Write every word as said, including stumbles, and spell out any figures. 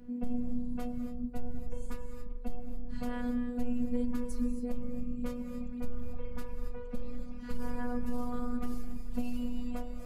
I'm leaving today. I want